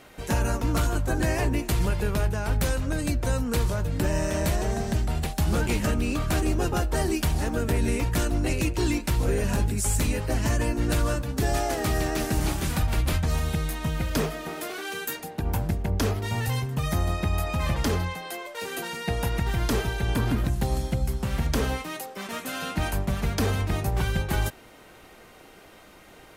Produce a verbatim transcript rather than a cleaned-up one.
තරම් මාතනෑනේ මට වඩා ගන්න හිතන්නවත් බෑ මගේ හනි හරිම බතලි හැම වෙලේ කන්නේ ඉඩලි ඔය හදිස්සියට හැරෙන්නවත් බෑ